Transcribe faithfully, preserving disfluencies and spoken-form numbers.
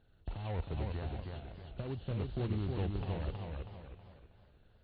Power for the gas. That would send a forty years old power up.